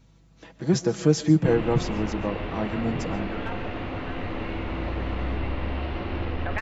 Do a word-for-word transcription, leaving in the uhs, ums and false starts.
Because the first few paragraphs was about arguments and